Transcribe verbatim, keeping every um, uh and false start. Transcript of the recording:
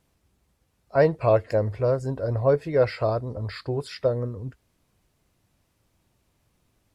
Einparkrempler sind ein häufiger Schaden an Stoßstangen und